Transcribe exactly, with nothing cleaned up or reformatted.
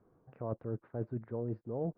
que é o ator que faz o Jon Snow.